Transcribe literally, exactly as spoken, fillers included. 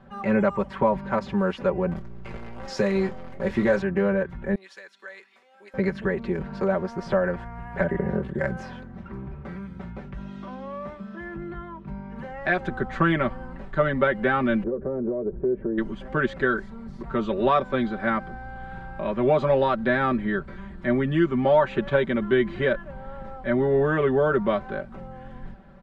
ended up with twelve customers that would say, if you guys are doing it and you say it's great, we think it's great too. So that was the start of Patagonia River Guides. After Katrina, coming back down and trying to enjoy the fishery, it was pretty scary because a lot of things had happened. Uh, there wasn't a lot down here, and we knew the marsh had taken a big hit, and we were really worried about that.